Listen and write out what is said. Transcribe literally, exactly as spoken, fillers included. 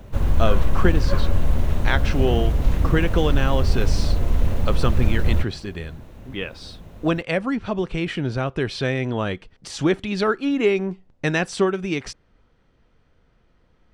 of criticism, actual critical analysis of something you're interested in. Yes. When every publication is out there saying, like, Swifties are eating, and that's sort of the ex